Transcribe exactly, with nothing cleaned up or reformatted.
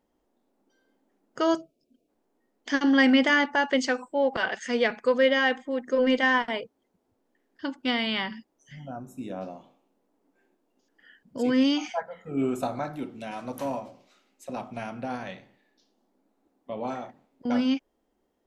ก็ทำอะไรไม่ได้ป้าเป็นชักโครกอ่ะขยับก็ไม่ได้พูดก็ไม่ได้ทำไงอ่ะห้องน้ำเสียเหรอสิ่งอุ๊ยที่ทำได้ก็คือสามารถหยุดน้ำแล้วก็สลับน้ำได้แบบว่าแบบอุ๊ย